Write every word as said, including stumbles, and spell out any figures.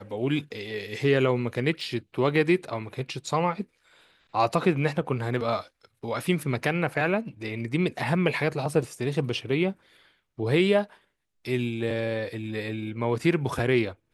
بقول إيه، هي لو ما كانتش اتوجدت او ما كانتش اتصنعت، اعتقد ان احنا كنا هنبقى واقفين في مكاننا فعلا، لان دي من اهم الحاجات اللي حصلت في تاريخ البشريه. وهي ال- ال- المواتير البخاريه.